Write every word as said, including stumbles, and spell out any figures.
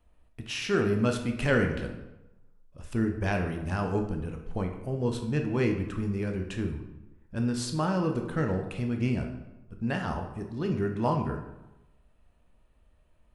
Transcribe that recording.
It surely must be Carrington. A third battery now opened at a point almost midway between the other two, and the smile of the colonel came again, but now it lingered longer.